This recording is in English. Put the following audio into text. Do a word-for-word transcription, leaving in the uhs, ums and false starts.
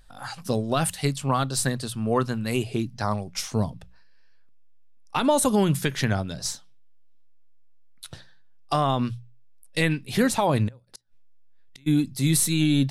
the left hates Ron DeSantis more than they hate Donald Trump. I'm also going fiction on this. Um, and here's how I know it. Do you, do you see